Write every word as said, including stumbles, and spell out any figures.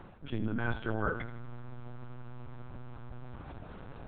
The masterwork.